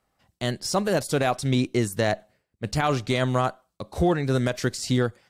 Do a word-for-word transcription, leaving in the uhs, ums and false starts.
And something that stood out to me is that Mateusz Gamrot, according to the metrics here,